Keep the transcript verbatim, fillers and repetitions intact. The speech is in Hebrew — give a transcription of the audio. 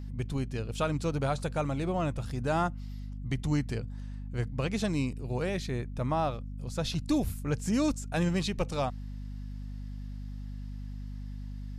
בטוויטר. אפשר למצוא את זה בהשטג קלמן ליברמן, את החידה בטוויטר. וברגע שאני רואה שתמר עושה שיתוף לציוץ, אני מבין שהיא פתרה.